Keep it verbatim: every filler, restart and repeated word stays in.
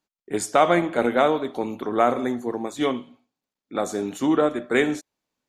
Estaba encargado de controlar la información, la censura de prensa